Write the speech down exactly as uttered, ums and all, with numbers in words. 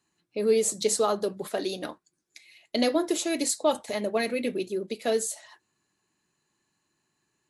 who is Gesualdo Bufalino. And I want to show you this quote, and I want to read it with you because